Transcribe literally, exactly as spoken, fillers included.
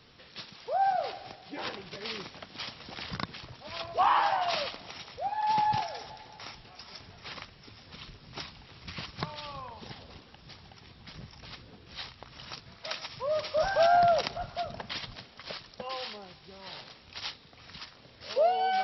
Woo! Johnny, baby.